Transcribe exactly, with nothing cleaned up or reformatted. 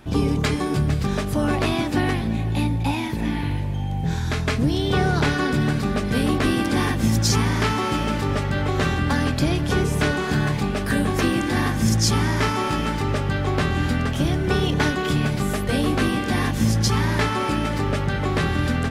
You do forever and ever. We are baby love child. I take you so high, groovy love child. Give me a kiss, baby love child.